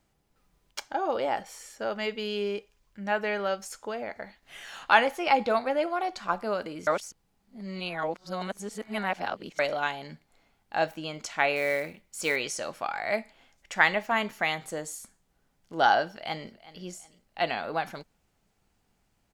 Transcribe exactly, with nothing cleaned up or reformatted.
Oh, yes. So maybe another love square. Honestly, I don't really want to talk about these. Near so this is an F L B storyline of the entire series so far. Trying to find Francis love, and, and he's, I don't know, it went from